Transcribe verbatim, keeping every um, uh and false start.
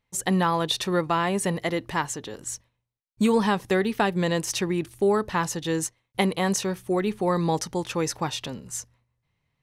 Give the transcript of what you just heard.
and knowledge to revise and edit passages. You will have thirty-five minutes to read four passages and answer forty-four multiple-choice questions.